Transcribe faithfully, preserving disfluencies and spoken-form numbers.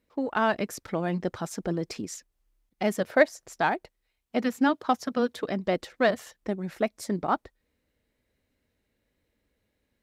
who are exploring the possibilities. As a first start, it is now possible to embed Riff, the reflection bot,